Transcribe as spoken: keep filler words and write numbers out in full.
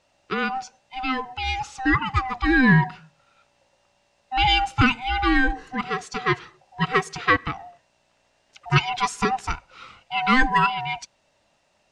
And, you know, being smarter than the dog means that you know what has to have, what has to happen. That you just sense it. You know where you need to